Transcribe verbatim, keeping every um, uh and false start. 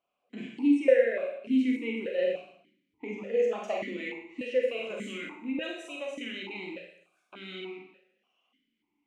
Who's your Who's your favourite then? Here's my, here's my takeaway. Who's your favourite sort? We will see this guy again, but um,